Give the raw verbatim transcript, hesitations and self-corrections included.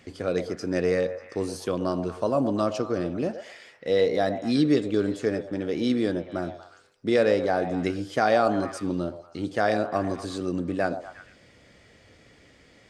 Peki hareketi nereye pozisyonlandığı falan bunlar çok önemli. Ee, yani iyi bir görüntü yönetmeni ve iyi bir yönetmen bir araya geldiğinde hikaye anlatımını, hikaye anlatıcılığını bilen